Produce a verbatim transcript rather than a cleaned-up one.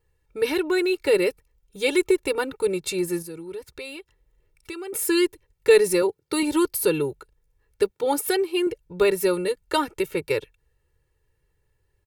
مہربٲنی کٔرتھ ییٚلہ تہ تمن کنہ چیزٕچ ضروٗرت پیٚیہ تمن سۭتۍ کٔرزٮ۪و تُہۍ رُت سلوک تہٕ پونٛسن ہٕنٛد بٔرزٮ۪و نہٕ کانٛہہ تہ فکر۔